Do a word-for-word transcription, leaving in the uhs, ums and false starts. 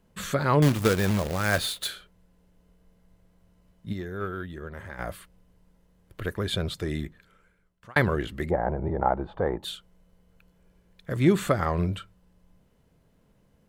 found that in the last year, year and a half, particularly since the primaries began in the United States, have you found